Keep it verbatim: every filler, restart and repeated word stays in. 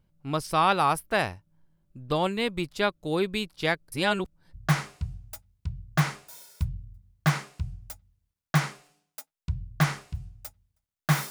मसाल आस्तै, दौनें बिच्चा कोई बी चेक जि'यां